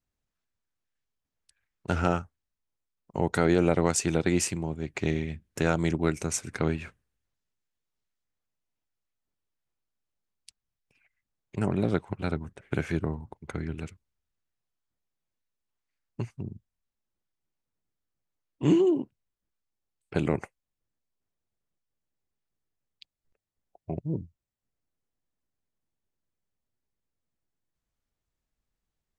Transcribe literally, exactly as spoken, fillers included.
Ajá. O cabello largo así larguísimo de que te da mil vueltas el cabello. No, largo, largo. Te prefiero con cabello largo. Ujú. Mm, pelón. Oh,